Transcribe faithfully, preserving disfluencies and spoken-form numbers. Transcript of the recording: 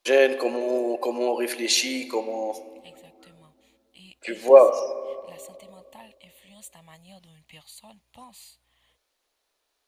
gêne, comment, comment on réfléchit, comment... Exactement. Et Tu je vois. pense la santé mentale influence la manière dont une personne pense.